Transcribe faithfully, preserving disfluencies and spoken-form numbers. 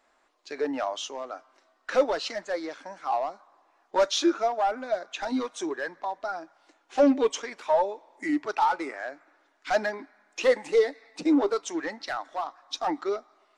这个鸟说了，可我现在也很好啊，我吃喝玩乐全有主人包办，风不吹头，雨不打脸，还能天天听我的主人讲话唱歌，